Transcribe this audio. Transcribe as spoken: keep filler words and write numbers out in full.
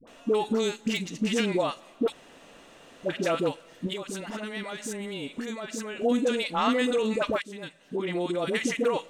또 그 기준과 할지라도 이것은 하나님의 말씀이니 그 말씀을 온전히 아멘으로 응답할 수 있는 우리 모두가 될 수 있도록